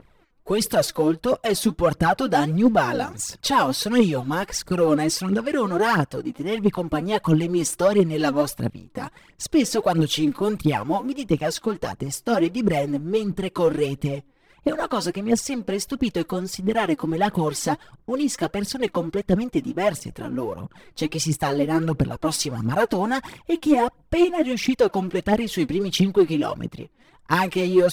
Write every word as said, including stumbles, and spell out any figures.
Questo ascolto è supportato da New Balance. Ciao, sono io, Max Corona, e sono davvero onorato di tenervi compagnia con le mie storie nella vostra vita. Spesso quando ci incontriamo mi dite che ascoltate storie di brand mentre correte. È una cosa che mi ha sempre stupito è considerare come la corsa unisca persone completamente diverse tra loro. C'è chi si sta allenando per la prossima maratona e chi è appena riuscito a completare i suoi primi cinque chilometri. Anche io